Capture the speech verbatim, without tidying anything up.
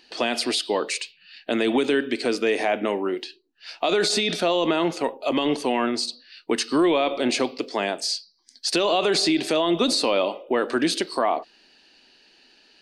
Plants were scorched, and they withered because they had no root. Other seed fell among, th- among thorns, which grew up and choked the plants. Still other seed fell on good soil, where it produced a crop.